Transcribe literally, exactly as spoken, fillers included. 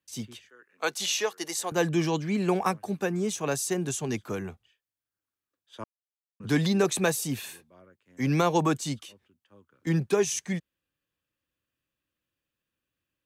Un t-shirt et des sandales d'aujourd'hui l'ont accompagné sur la scène de son école. De l'inox massif, une main robotique, une toge sculptée.